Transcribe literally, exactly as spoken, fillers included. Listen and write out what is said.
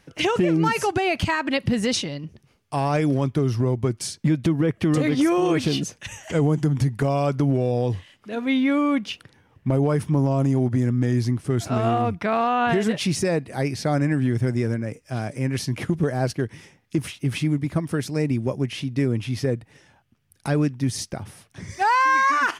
He'll things. give Michael Bay a cabinet position. I want those robots. You're director They're of explosions. Huge. I want them to guard the wall. They'll be huge. My wife Melania will be an amazing first lady. Oh God! Here's what she said. I saw an interview with her the other night. Uh, Anderson Cooper asked her if if she would become first lady, what would she do? And she said, "I would do stuff." Ah!